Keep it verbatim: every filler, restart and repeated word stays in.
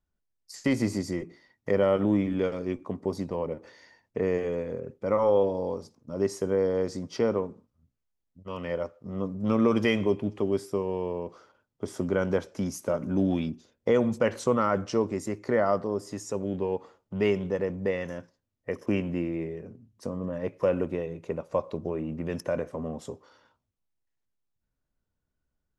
Sì, sì, sì, sì, era lui il, il compositore. Eh, però ad essere sincero non era, non, non lo ritengo tutto questo, questo grande artista. Lui è un personaggio che si è creato, si è saputo vendere bene e quindi secondo me è quello che, che l'ha fatto poi diventare famoso.